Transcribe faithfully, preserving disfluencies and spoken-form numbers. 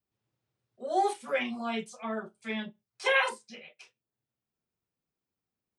Wolframe lights are fantastic!